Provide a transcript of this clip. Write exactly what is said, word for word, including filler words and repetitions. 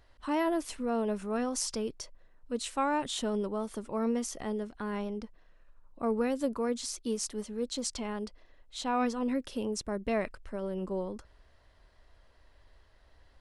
high on a throne of royal state, which far outshone the wealth of Ormus and of Ind, or where the gorgeous East with richest hand showers on her kings barbaric pearl and gold.